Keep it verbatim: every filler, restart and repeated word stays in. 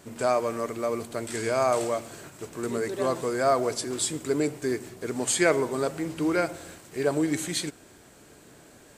No arreglaba los tanques de agua, los problemas de cloaco de agua, simplemente hermosearlo con la pintura era muy difícil.